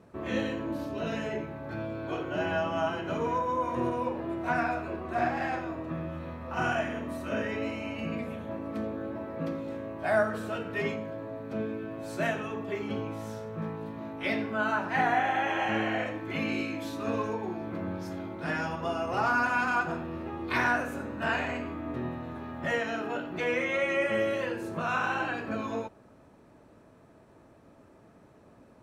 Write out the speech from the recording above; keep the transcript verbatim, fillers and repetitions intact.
enslaved, but now I know without a doubt I am saved. There's a deep, settled peace in my happy soul. Now my life has a name, ever is my goal.